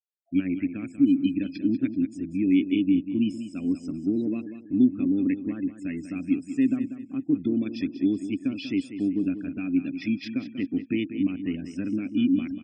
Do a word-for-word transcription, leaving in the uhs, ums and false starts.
Najefikasniji igrač utakmice bio je Evin Klis sa osam golova, Luka Lovre Klarica je zabio sedam, a kod domaćeg Osijeka šest pogodaka Davida Čička te po pet Mateja Zrna i Marka